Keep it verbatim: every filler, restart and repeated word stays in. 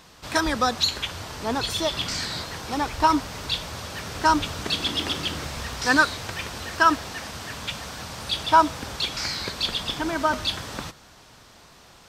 Come here, bud. Nanook, sit. Nanook, come. Come. Nanook, come. Come. Come here, bud.